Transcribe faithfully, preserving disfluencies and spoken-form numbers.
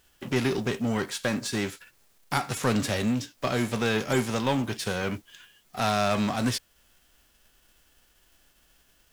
be a little bit more expensive at the front end, but over the over the longer term, um, and this